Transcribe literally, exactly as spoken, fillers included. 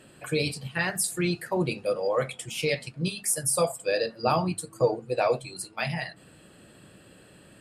I created hands free coding dot org to share techniques and software that allow me to code without using my hand.